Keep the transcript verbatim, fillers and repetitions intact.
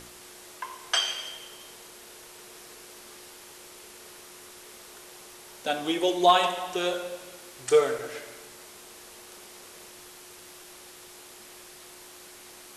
Then we will light the burner.